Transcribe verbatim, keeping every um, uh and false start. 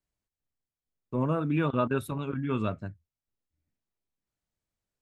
Sonra biliyorsun radyasyonla ölüyor zaten.